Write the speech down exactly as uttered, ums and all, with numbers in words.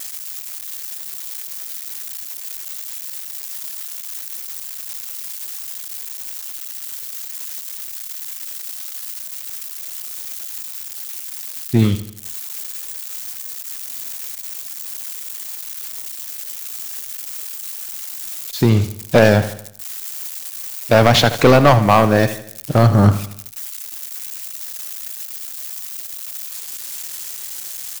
Sim. Sim. É. Ela vai achar que aquilo é normal, né? Aham.